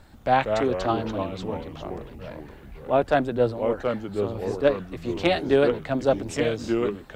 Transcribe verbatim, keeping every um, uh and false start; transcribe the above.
back, back to a time when it was working properly. A lot of times it doesn't work. A lot of times it doesn't work. So if you can't do it, it comes up and says,